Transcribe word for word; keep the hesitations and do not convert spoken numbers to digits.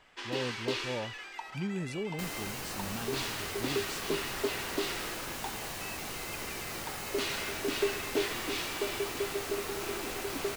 Lord Lothar knew his own influence in the minds of his race.